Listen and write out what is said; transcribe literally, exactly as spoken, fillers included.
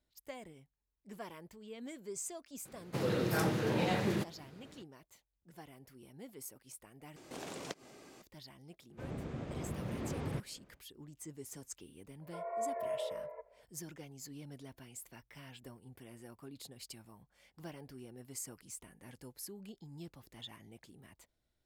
Cztery. Gwarantujemy wysoki standard. Powtarzalny klimat. Gwarantujemy wysoki standard. Powtarzalny klimat. Restauracja Grosik przy ulicy Wysockiej jeden B zaprasza. Zorganizujemy dla Państwa każdą imprezę okolicznościową. Gwarantujemy wysoki standard obsługi i niepowtarzalny klimat.